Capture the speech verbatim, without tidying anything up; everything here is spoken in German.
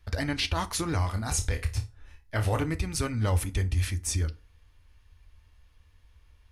hat einen stark solaren Aspekt. Er wurde mit dem Sonnenlauf identifiziert.